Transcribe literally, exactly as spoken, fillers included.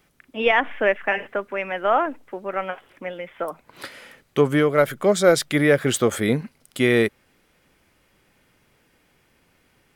Γεια σου, ευχαριστώ που είμαι εδώ, που μπορώ να σας μιλήσω. Το βιογραφικό σας, κυρία Χριστοφή, και